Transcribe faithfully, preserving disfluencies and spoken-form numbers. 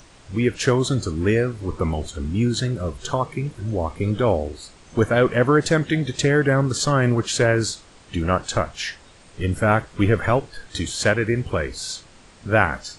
We have chosen to live with the most amusing of talking and walking dolls, without ever attempting to tear down the sign which says, "Do not touch." In fact, we have helped to set it in place. That